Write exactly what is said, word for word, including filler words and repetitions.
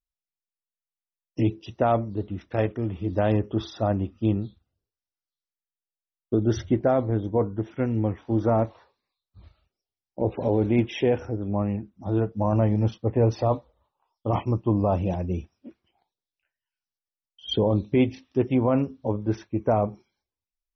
a kitab that is titled Hidayatus Salikin. So this kitab has got different malfuzat of our late Shaykh Hazrat Maulana Yunus Patel Sahab Rahmatullahi Alayhi. So on page thirty-one of this kitab,